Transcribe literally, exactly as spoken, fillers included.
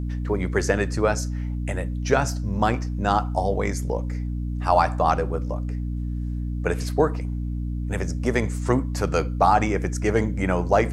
to what you presented to us, and it just might not always look how I thought it would look. But if it's working, and if it's giving fruit to the body, if it's giving, you know, life